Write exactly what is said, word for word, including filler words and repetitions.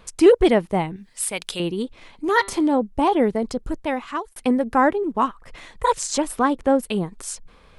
Stupid of them, said Katy, not to know better than to put their house in the garden walk. That's just like those ants.